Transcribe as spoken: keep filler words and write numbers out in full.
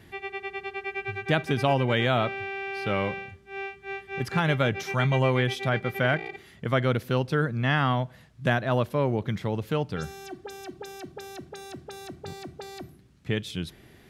Depth is all the way up, so it's kind of a tremolo-ish type effect. If I go to filter, now that L F O will control the filter. Pitch is